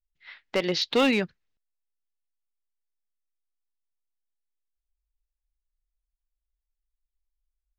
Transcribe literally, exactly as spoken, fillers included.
del estudio.